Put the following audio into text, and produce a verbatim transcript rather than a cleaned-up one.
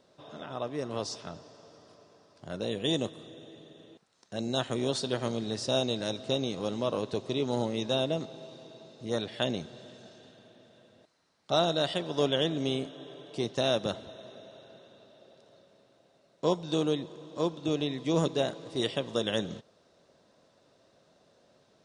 العربية الفصحى، هذا يعينك. النحو يصلح من لسان الألكني والمرء تكرمه إذا لم يلحني. قال حفظ العلم كتابة، أبذل, أبذل الجهد في حفظ العلم.